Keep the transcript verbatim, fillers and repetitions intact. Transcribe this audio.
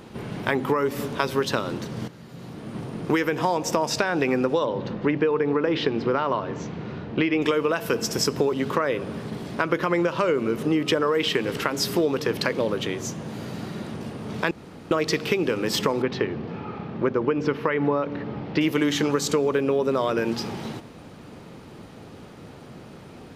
and growth has returned. We have enhanced our standing in the world, rebuilding relations with allies, leading global efforts to support Ukraine, and becoming the home of a new generation of transformative technologies. And the United Kingdom is stronger too, with the Windsor Framework, devolution restored in Northern Ireland,